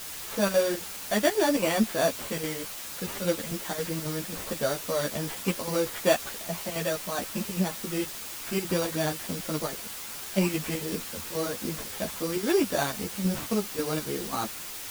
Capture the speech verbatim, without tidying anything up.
because I don't know the answer to just sort of encouraging women just to go for it and skip all those steps ahead of like thinking you have to do due diligence and sort of like A to do before you're successful. You really don't. You can just sort of do whatever you want.